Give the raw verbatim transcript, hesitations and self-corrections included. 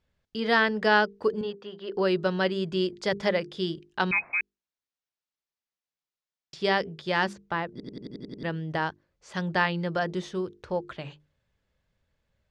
ꯏꯔꯥꯟꯒ ꯀꯨꯠꯅꯤꯇꯤꯒꯤ ꯑꯣꯏꯕ ꯃꯔꯤꯗꯤ ꯆꯠꯊꯔꯛꯈꯤ ꯑꯃꯁꯨꯡ ꯔꯁꯤꯌꯥ ꯒ꯭ꯌꯥꯁ ꯄꯥꯏꯞꯂꯥꯏꯟ ꯂꯝꯗ ꯁꯪꯗꯥꯏꯅꯕ ꯑꯗꯨꯁꯨ ꯊꯣꯛꯈ꯭ꯔꯦ꯫